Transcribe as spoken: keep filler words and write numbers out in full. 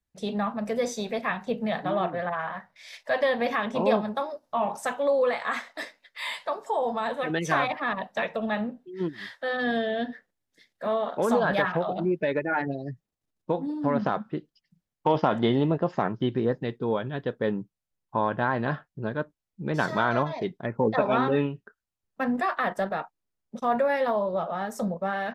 ทิศเนาะมันก็จะชี้ไปทางทิศเหนือตลอดเวลาก็เดินไปทางทิศโอ้เดียวมันต้องออกสักรูแหละอะต้องโผล่มาสัใช่กไหมครับชายหาดจากตรงนั้นอืมเออก็โอ้นี่สองอย่างเนาะอาจจะพกอันนี้ไปก็ได้นะพกอืโทรศัพท์พี่มโทรศัพท์เดี๋ยวนี้มันก็ฝัง จี พี เอส ในตัวน่าจะเป็นพอได้นะแล้วก็ไม่หนักใช่มากเนาะติด iPhone แต่ว่า สักอันนึงมันก็อาจจะแบบพอด้วยเราแบบว่าสมมุติว่า